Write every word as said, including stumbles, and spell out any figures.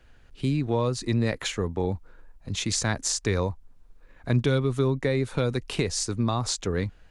He was inexorable, and she sat still, and d'Urberville gave her the kiss of mastery.